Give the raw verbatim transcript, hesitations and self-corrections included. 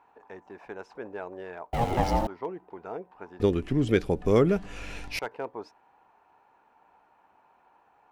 a été fait la semaine dernière en présence de Jean-Luc Poudingue, président de Toulouse Métropole. Chacun possède